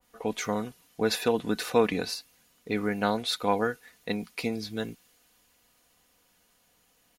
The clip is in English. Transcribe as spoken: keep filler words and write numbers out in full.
The marble throne was filled with Photius, a renowned scholar and kinsman.